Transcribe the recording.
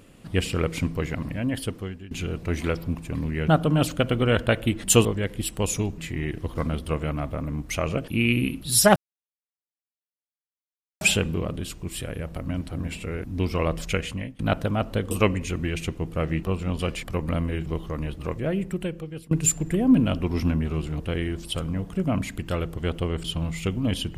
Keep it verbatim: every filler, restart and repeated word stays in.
jeszcze lepszym poziomie. Ja nie chcę powiedzieć, że to źle funkcjonuje. Natomiast w kategoriach takich, co w jaki sposób ci ochronę zdrowia na danym obszarze i za Zawsze była dyskusja, ja pamiętam jeszcze dużo lat wcześniej, na temat tego zrobić, żeby jeszcze poprawić, rozwiązać problemy w ochronie zdrowia i tutaj powiedzmy dyskutujemy nad różnymi rozwiązaniami. Tutaj wcale nie ukrywam, szpitale powiatowe są w szczególnej sytuacji.